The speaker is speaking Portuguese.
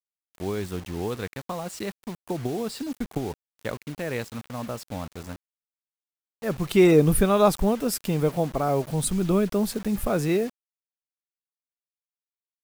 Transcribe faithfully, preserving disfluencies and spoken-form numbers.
coisa ou de outra, quer falar se ficou boa ou se não ficou, que é o que interessa no final das contas, né? É, porque no final das contas, quem vai comprar é o consumidor, então você tem que fazer